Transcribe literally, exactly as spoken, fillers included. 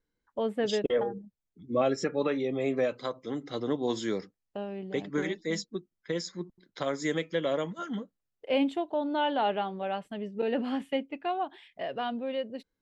O İşte sebepten maalesef o da yemeğin veya tatlının tadını bozuyor. öyle Peki böyle doğru. fast food, fast food tarzı yemeklerle aran var mı? En çok onlarla aram var aslında. Biz böyle bahsettik ama e, ben böyle